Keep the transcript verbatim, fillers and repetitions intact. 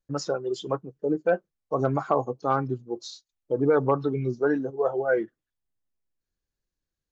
مثلا رسومات مختلفه واجمعها واحطها عندي في بوكس. فدي بقى برضه بالنسبه لي اللي هو هوايه.